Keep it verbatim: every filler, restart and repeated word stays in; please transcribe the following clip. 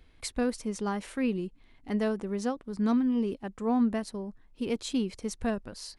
exposed his life freely, and though the result was nominally a drawn battle, he achieved his purpose.